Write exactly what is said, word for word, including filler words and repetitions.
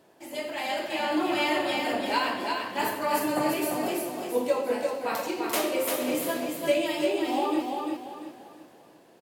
Dizer para ela que ela não era minha candidata nas próximas eleições, porque o partido progressista tem aí em nome